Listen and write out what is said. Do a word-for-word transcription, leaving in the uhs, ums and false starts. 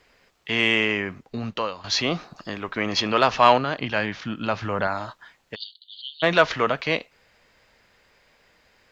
eh, un todo, ¿sí? Eh, lo que viene siendo la fauna y la, la flora. Y la flora que